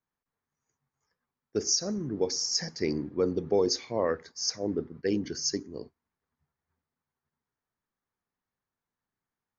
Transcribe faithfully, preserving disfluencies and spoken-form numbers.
The sun was setting when the boy's heart sounded the danger signal.